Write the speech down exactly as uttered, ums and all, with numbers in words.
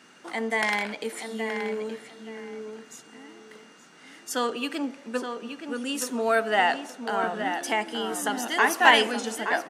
And then if and you, then if you so you can re- so you can release more of that more um, of that tacky um, substance. I thought by, it was just like a